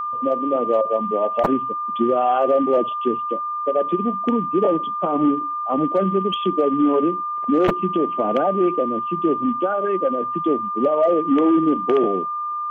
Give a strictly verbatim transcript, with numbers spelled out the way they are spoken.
mabinaga wakambo afarisa kuti varambo vachitesta. Saka tiri kukurudzira kuti pamwe hamukwanise kusvika nyore newe City of Harare kana City of Mutare kana City of Bulawayo yoine boho.